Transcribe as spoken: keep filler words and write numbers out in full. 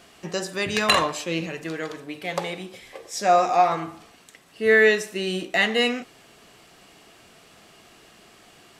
this video. I'll show you how to do it over the weekend maybe. So um, here is the ending.